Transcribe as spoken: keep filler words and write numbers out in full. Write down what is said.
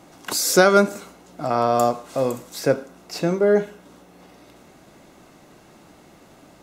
seventh uh, of September.